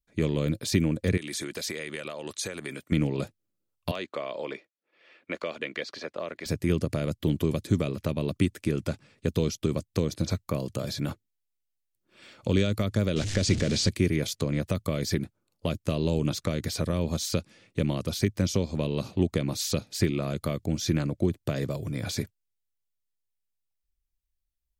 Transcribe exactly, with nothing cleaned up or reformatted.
jolloin sinun erillisyytesi ei vielä ollut selvinnyt minulle. Aikaa oli. Ne kahdenkeskiset arkiset iltapäivät tuntuivat hyvällä tavalla pitkiltä ja toistuivat toistensa kaltaisina. Oli aikaa kävellä käsikädessä kirjastoon ja takaisin, laittaa lounas kaikessa rauhassa ja maata sitten sohvalla lukemassa sillä aikaa, kun sinä nukuit päiväuniasi.